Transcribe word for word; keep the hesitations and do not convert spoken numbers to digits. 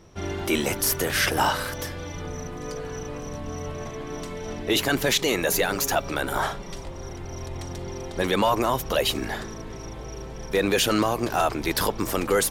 Die letzte Schlacht. Ich kann verstehen, dass ihr Angst habt, Männer. Wenn wir morgen aufbrechen, werden wir schon morgen Abend die Truppen von Gers